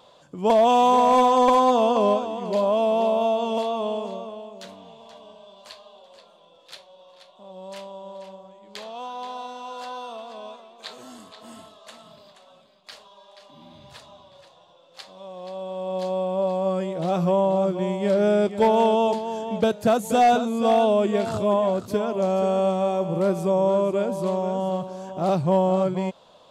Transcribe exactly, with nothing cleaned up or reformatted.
Vay vay. Ay vay. ay اهالی قوم به تسلای خاطرم رضا رضا اهالی